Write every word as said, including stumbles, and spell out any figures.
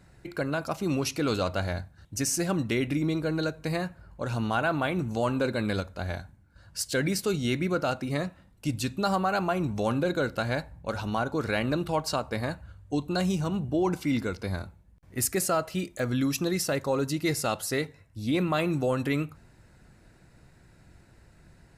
करना काफ़ी मुश्किल हो जाता है, जिससे हम डे ड्रीमिंग करने लगते हैं और हमारा माइंड वॉन्डर करने लगता है। स्टडीज़ तो ये भी बताती हैं कि जितना हमारा माइंड वॉन्डर करता है और हमारे को रैंडम थॉट्स आते हैं, उतना ही हम बोर्ड फील करते हैं। इसके साथ ही एवोल्यूशनरी साइकोलॉजी के हिसाब से ये माइंड वॉन्डरिंग